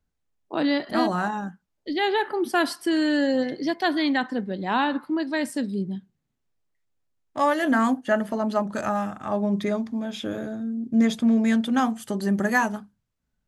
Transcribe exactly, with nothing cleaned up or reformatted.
Olha, ah, Olá, já, já começaste, já estás ainda a trabalhar? Como é que vai essa vida? olha, não, já não falamos há, um boca- há- há algum tempo, mas eh, neste momento não, estou desempregada.